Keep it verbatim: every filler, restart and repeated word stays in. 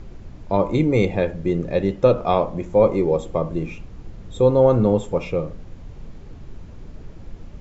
Or it may have been edited out before it was published, so no one knows for sure.